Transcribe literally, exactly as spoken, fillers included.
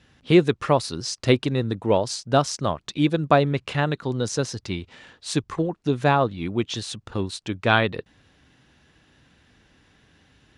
Here the process taken in the gross does not, even by mechanical necessity, support the value which is supposed to guide it.